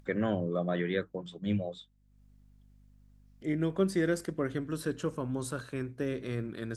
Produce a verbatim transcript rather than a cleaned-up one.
que no, la mayoría consumimos. ¿Y no consideras que, por ejemplo, se ha hecho famosa gente en, en